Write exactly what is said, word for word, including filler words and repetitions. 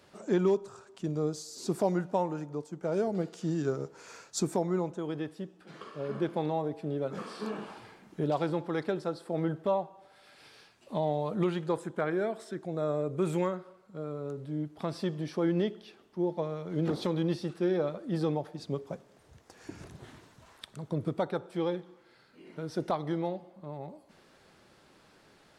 et l'autre qui ne se formule pas en logique d'ordre supérieur, mais qui euh, se formule en théorie des types euh, dépendants avec univalence. Et la raison pour laquelle ça ne se formule pas en logique d'ordre supérieur, c'est qu'on a besoin euh, du principe du choix unique pour euh, une notion d'unicité à isomorphisme près. Donc on ne peut pas capturer euh, cet argument en,